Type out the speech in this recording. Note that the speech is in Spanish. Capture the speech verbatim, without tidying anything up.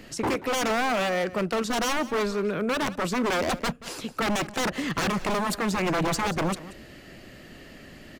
Sí que claro, eh, con todo el sarao pues no, no era posible eh, conectar. Ahora es que lo hemos conseguido, ya sabes, tenemos